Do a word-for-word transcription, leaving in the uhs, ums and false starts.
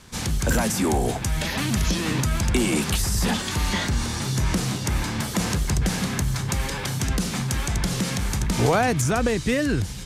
Radio X. Ouais, dix ans ben pile.